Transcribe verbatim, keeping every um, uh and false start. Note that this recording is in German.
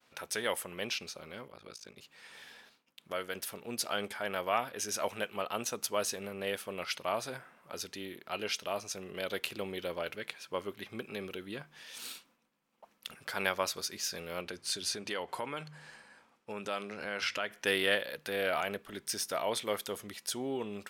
tatsächlich auch von Menschen sein, ja, was weiß ich nicht. Weil wenn es von uns allen keiner war, es ist auch nicht mal ansatzweise in der Nähe von der Straße, also die alle Straßen sind mehrere Kilometer weit weg, es war wirklich mitten im Revier, kann ja was, was ich sehe, ja, dazu sind die auch kommen und dann äh, steigt der, der eine Polizist, der ausläuft, auf mich zu und